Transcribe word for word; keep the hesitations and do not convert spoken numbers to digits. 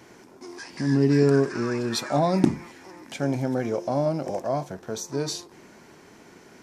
Ham radio is on. Turn the ham radio on or off. I press this.